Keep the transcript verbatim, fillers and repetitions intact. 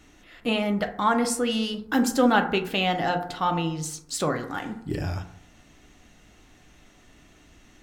And honestly, I'm still not a big fan of Tommy's storyline. Yeah.